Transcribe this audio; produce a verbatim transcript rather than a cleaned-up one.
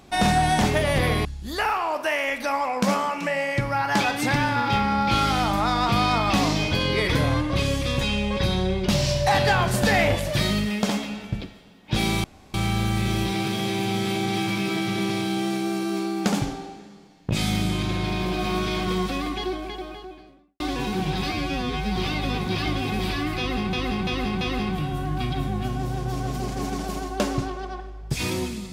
Hey, Lord, they're gonna run me right out of town. Yeah. And downstairs.